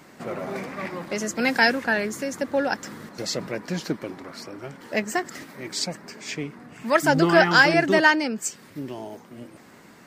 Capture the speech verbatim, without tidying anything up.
Păi se spune că aerul care există este poluat. Dar se plătește pentru asta, da? Exact. Exact. Și vor să aducă aer vândut... de la nemți. Nu. No.